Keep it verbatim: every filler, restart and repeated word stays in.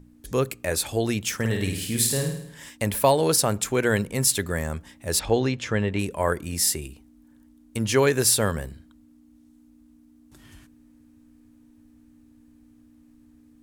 Facebook as Holy Trinity Houston, and follow us on Twitter and Instagram as Holy Trinity R E C. Enjoy the sermon.